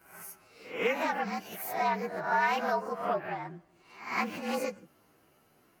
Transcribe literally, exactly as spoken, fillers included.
Your government expanded the Buy Local program and committed